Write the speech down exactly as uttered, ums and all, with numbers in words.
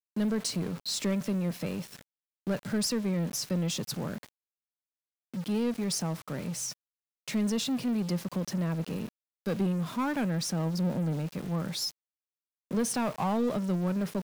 Number two, strengthen your faith. Let perseverance finish its work. Give yourself grace. Transition can be difficult to navigate, but being hard on ourselves will only make it worse. List out all of the wonderful